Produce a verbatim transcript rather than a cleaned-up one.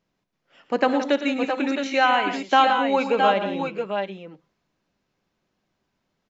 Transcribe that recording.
Потому что ты не включаешь, с тобой говорим.